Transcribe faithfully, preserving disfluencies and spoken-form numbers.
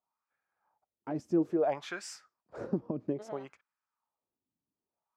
I still feel anxious about next mm-hmm. week.